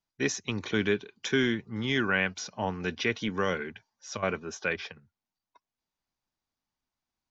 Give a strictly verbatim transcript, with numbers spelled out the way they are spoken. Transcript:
This included two new ramps on the Jetty Road side of the station.